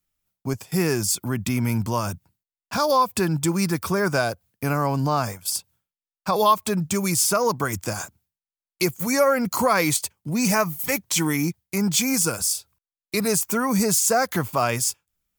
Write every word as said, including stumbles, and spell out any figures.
with His redeeming blood. How often do we declare that in our own lives? How often do we celebrate that? If we are in Christ, we have victory in Jesus. It is through His sacrifice